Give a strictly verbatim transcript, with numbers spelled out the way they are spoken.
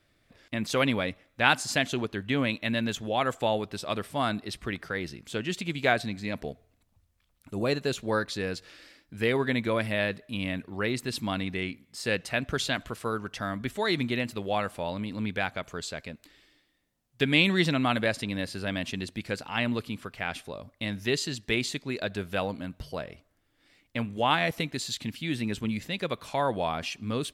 And so anyway, that's essentially what they're doing. And then this waterfall with this other fund is pretty crazy. So just to give you guys an example, the way that this works is they were going to go ahead and raise this money. They said ten percent preferred return. Before I even get into the waterfall, let me let me back up for a second. The main reason I'm not investing in this, as I mentioned, is because I am looking for cash flow. And this is basically a development play. And why I think this is confusing is when you think of a car wash, most